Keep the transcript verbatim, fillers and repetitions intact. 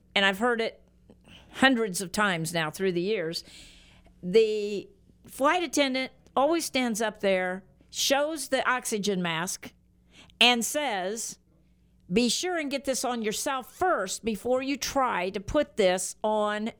and I've heard it hundreds of times now through the years, the flight attendant always stands up there, shows the oxygen mask, and says, be sure and get this on yourself first before you try to put this on